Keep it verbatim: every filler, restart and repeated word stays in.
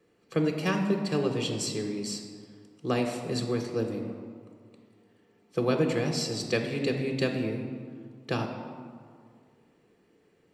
From the Catholic television series, Life is Worth Living. The web address is w w w dot